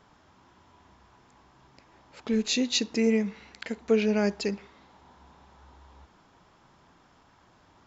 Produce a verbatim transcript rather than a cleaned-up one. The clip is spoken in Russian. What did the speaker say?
включи четыре как пожиратель